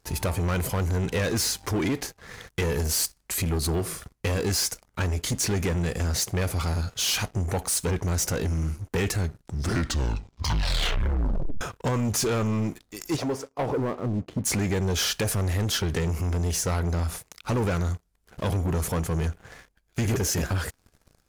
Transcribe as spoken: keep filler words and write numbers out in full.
Ich darf ihn meinen Freund nennen. Er ist Poet, er ist Philosoph, er ist eine Kiezlegende, er ist mehrfacher Schattenbox-Weltmeister im Belter. Welter. Und ähm, ich muss auch immer an die Kiezlegende Stefan Henschel denken, wenn ich sagen darf. Hallo Werner, auch ein guter Freund von mir. Wie geht es dir? Ach,